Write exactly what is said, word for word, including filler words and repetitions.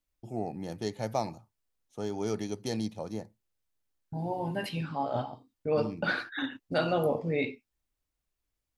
户免费开放的，所以我有这个便利条件。哦，那挺好的。如果 嗯，那那我会